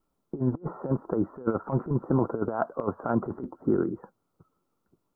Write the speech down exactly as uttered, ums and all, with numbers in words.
In this sense they serve a function similar to that of scientific theories.